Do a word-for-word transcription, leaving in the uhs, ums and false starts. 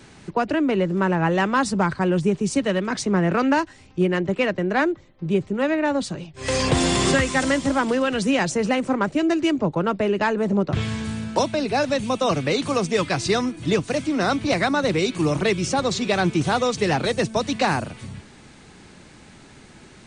cuatro en Vélez Málaga, la más baja, los diecisiete de máxima de Ronda, y en Antequera tendrán diecinueve grados hoy. Soy Carmen Cerva, muy buenos días. Es la información del tiempo con Opel Gálvez Motor. Opel Gálvez Motor Vehículos de Ocasión le ofrece una amplia gama de vehículos revisados y garantizados de la red Spoticar.